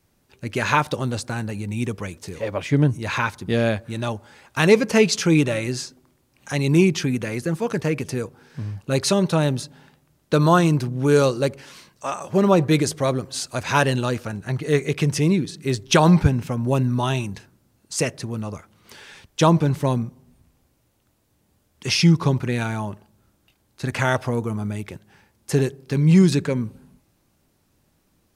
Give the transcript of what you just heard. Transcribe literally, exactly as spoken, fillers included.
Like, you have to understand that you need a break too. Yeah, we're human. You have to be, yeah. you know. And if it takes three days and you need three days, then fucking take it too. Mm. Like, sometimes the mind will, like, uh, one of my biggest problems I've had in life, and, and it, it continues, is jumping from one mind set to another. Jumping from the shoe company I own, to the car program I'm making, to the, the music I'm